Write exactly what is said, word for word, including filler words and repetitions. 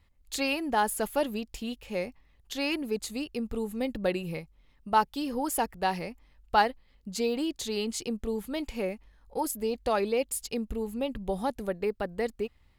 train ਦਾ ਸਫ਼ਰ ਵੀ ਠੀਕ ਹੈ ਟ੍ਰੇਨ ਵਿੱਚ ਵੀ ਇੰਪਰੂਵਮੈਂਟ ਬੜੀ ਹੈ ਬਾਕੀ ਹੋ ਸਕਦਾ ਹੈ ਪਰ ਜਿਹੜੀ ਟ੍ਰੇਨ 'ਚ ਇੰਪਰੂਵਮੈਂਟ ਹੈ ਉਸ ਦੇ ਟੋਇਲੈਟਸ 'ਚ ਇੰਪਰੂਵਮੈਂਟ ਬਹੁਤ ਵੱਡੇ ਪੱਧਰ 'ਤੇ